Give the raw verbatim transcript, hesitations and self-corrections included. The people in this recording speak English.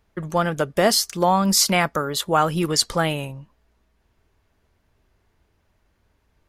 one of the best long snappers while he was playing.